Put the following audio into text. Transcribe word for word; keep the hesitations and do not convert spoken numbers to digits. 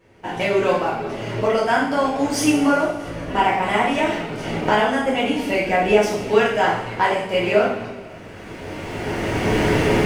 Europa. Por lo tanto, un símbolo para Canarias, para una Tenerife que abría sus puertas al exterior.